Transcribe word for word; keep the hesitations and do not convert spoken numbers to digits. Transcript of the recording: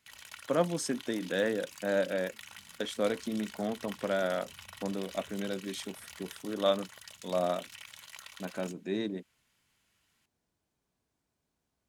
Pra você ter ideia, eh eh, a história que me contam pra quando a primeira vez que eu que eu fui lá no lá na casa dele